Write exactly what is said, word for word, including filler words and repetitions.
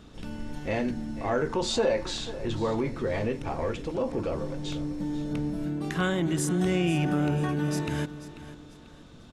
And Article six is where we granted powers to local governments. Kindest neighbors.